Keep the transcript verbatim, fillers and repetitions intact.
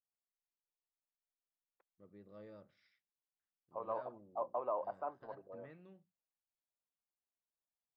ما بيتغيرش. او لو او, لو أو لو قسمته ما قلبت بيتغيرش. منه